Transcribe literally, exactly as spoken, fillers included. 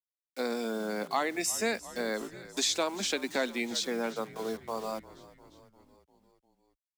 e, ailesi e, dışlanmış radikal dini şeylerden dolayı falan abi.